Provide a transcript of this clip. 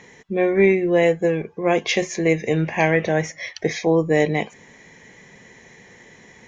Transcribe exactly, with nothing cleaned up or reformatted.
Meru, where the righteous live in paradise before their next